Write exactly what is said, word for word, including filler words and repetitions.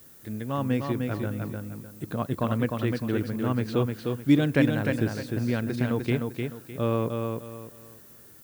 economics, we have done eco econometrics, development economics. So we run trend analysis and we understand, okay, uh,